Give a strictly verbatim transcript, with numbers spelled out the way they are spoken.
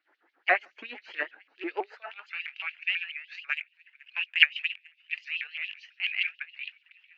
As a teacher, you also need to employ values like compassion, resilience, and empathy.